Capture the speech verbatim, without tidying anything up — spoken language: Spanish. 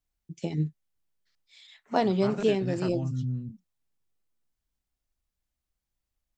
entiendo. Bueno, yo Aparte, entiendo, ¿tenés Diego. algún,